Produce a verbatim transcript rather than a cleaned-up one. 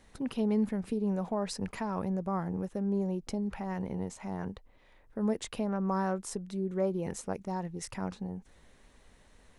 came in from feeding the horse and cow in the barn with a mealy tin pan in his hand, from which came a mild, subdued radiance like that of his countenance.